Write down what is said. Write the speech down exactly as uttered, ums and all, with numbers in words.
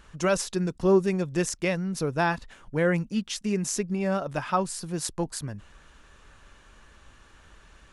dressed in the clothing of this gens or that, wearing each the insignia of the house of his spokesman.